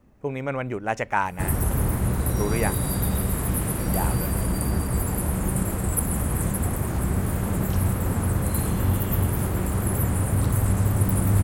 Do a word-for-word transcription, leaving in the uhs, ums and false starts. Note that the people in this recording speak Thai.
พรุ่งนี้มันวันหยุดราชการนะรู้หรือยังยาวเลย